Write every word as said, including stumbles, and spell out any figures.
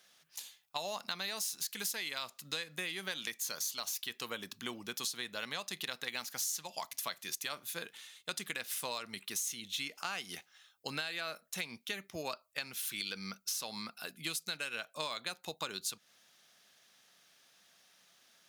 Ja, nej, men jag skulle säga att det, det är ju väldigt så här, slaskigt och väldigt blodigt och så vidare. Men jag tycker att det är ganska svagt faktiskt. Jag, för, jag tycker det är för mycket C G I. Och när jag tänker på en film som, just när det där ögat poppar ut så